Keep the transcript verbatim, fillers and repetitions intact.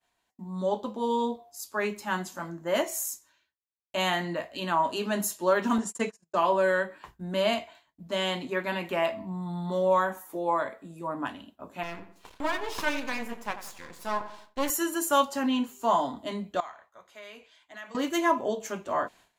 multiple spray tans from this, and, you know, even splurge on the six dollar mitt, then you're going to get more for your money. Okay. I wanted to show you guys the texture. So this is the self-tanning foam in dark. Okay. And I believe they have ultra dark.